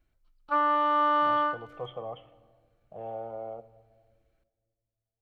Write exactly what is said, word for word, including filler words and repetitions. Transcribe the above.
ماشي تلتاشر عشرة. آه